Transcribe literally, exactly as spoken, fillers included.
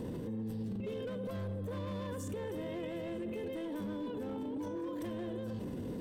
Quiero tantas querer que te haga mujer.